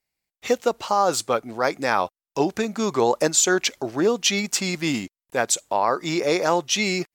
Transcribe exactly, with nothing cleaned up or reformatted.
Hit the pause button right now, open Google and search RealG T V. That's R E A L G